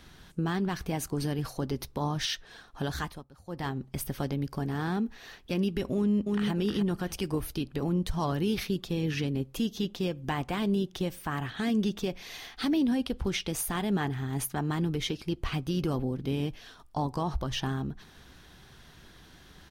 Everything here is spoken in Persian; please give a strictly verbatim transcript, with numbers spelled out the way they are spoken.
من وقتی از گذاری خودت باش حالا خطاب به خودم استفاده میکنم، یعنی به اون, اون همه این نکاتی که گفتید، به اون تاریخی که، ژنتیکی که، بدنی که، فرهنگی که، همه اینهایی که پشت سر من هست و منو به شکلی پدید آورده آگاه باشم.